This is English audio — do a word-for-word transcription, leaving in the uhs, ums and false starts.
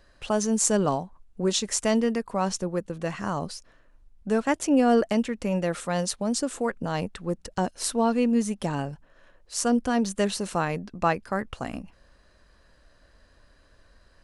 pleasant salon, which extended across the width of the house, the Ratignolles entertained their friends once a fortnight with a soirée musicale, sometimes diversified by card playing.